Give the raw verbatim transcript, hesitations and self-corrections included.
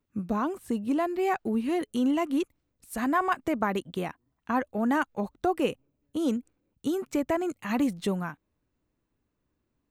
ᱵᱟᱝ ᱥᱤᱜᱤᱞᱟᱱ ᱨᱮᱭᱟᱜ ᱩᱭᱦᱟᱹᱨ ᱤᱧ ᱞᱟᱹᱜᱤᱫ ᱥᱟᱱᱟᱢᱟᱜ ᱛᱮ ᱵᱟᱹᱲᱤᱡ ᱜᱮᱭᱟ ᱟᱨ ᱚᱱᱟ ᱚᱠᱛᱚ ᱜᱮ ᱤᱧ ᱤᱧ ᱪᱮᱛᱟᱱᱤᱧ ᱟᱹᱲᱤᱥ ᱡᱚᱝᱼᱟ ᱾